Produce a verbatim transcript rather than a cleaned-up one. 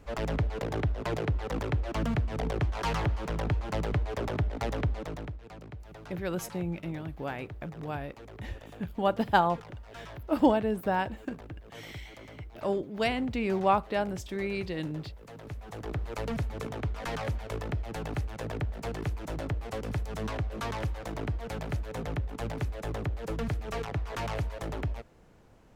If you're listening and you're like, wait, what? What the hell? What is that? When do you walk down the street and